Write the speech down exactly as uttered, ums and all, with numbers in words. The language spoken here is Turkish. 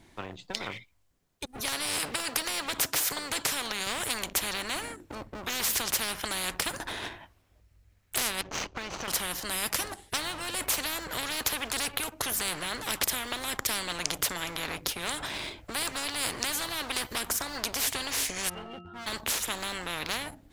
Range değil mi? Yani böyle güneybatı kısmında kalıyor İngiltere'nin. Bristol tarafına yakın. Evet, Bristol tarafına yakın. Ama böyle tren oraya tabii direkt yok kuzeyden. Aktarmalı aktarmalı gitmen gerekiyor. Ve böyle ne zaman bilet baksam gidiş dönüş yüz elli pound falan böyle.